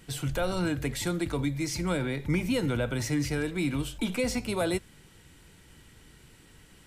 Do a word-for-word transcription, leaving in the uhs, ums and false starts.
resultados de detección de COVID diecinueve midiendo la presencia del virus y que es equivalente